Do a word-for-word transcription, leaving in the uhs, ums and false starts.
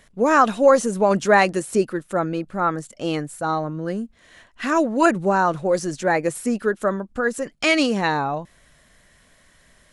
"Wild horses won't drag the secret from me," promised Anne solemnly. "How would wild horses drag a secret from a person anyhow?"